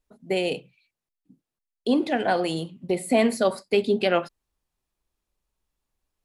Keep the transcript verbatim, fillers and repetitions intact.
the internally the sense of taking care of